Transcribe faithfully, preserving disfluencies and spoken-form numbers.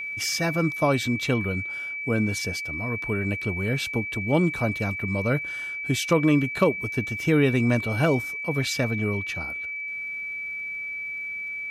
seven thousand children were in the system. Our reporter Nicola Weir spoke to one County Antrim mother who's struggling to cope with the deteriorating mental health of her seven-year-old child.